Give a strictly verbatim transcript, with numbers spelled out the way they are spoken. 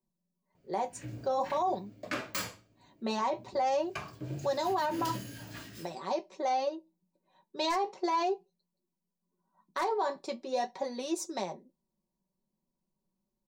Let's go home. May I play? 我能玩吗？ May I play? May I play? I want to be a policeman.